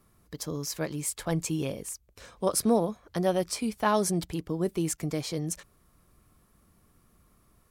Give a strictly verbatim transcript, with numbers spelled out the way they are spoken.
hospitals for at least twenty years. What's more, another two thousand people with these conditions